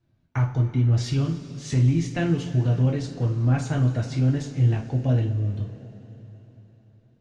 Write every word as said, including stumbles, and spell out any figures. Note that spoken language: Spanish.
A continuación, se listan los jugadores con más anotaciones en la Copa del Mundo.